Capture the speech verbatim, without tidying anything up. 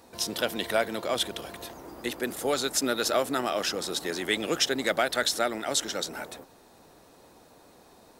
Letzten Treffen nicht klar genug ausgedrückt. Ich bin Vorsitzender des Aufnahmeausschusses, der Sie wegen rückständiger Beitragszahlungen ausgeschlossen hat.